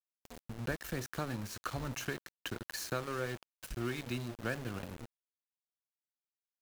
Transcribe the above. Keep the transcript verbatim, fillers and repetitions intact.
Backface culling is a common trick to accelerate three D rendering.